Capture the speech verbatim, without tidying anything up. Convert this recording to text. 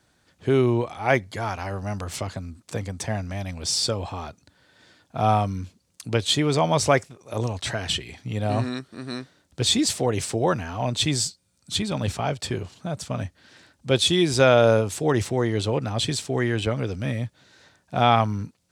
who I, God, I remember fucking thinking Taryn Manning was so hot. Um, but she was almost like a little trashy, you know? Mm-hmm, mm-hmm. But she's forty-four now, and she's she's only five two. That's funny. But she's uh, forty-four years old now. She's four years younger than me. Um,